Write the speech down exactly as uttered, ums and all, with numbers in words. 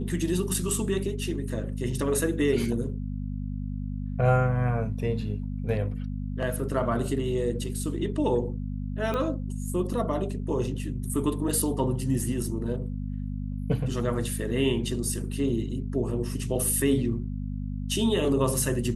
em que o Diniz não conseguiu subir aquele time, cara. Que a gente tava na Série B ainda, né? Ah, entendi. Lembro. É, foi um trabalho que ele eh, tinha que subir. E, pô, era, foi um trabalho que, pô, a gente. Foi quando começou o tal do dinizismo, né? Que jogava diferente, não sei o quê. E, porra, um futebol feio. Tinha o negócio da saída de